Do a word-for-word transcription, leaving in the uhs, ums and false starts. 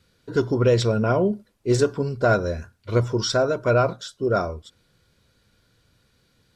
La volta que cobreix la nau és apuntada, reforçada per arcs torals.